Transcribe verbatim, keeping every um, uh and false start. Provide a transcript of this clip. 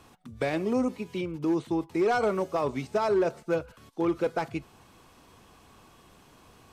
बेंगलुरु की टीम दो सौ तेरह रनों का विशाल लक्ष्य कोलकाता की